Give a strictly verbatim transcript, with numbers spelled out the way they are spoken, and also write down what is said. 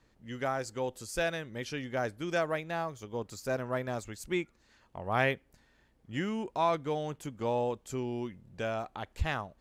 you guys go to setting. Make sure you guys do that right now. So go to setting right now as we speak. All right. You are going to go to the account.